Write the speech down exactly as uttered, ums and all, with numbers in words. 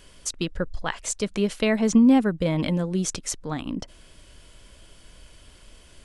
to be perplexed if the affair has never been in the least explained.